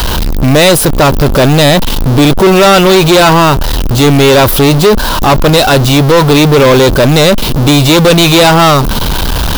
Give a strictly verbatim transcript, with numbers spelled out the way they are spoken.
मैं इस तत्थ कन्नै बिल्कुल हैरान हो गया हाँ जे मेरा फ्रिज अपने अजीबो गरीब रौले कन्नै डीजे बनी गया हाँ।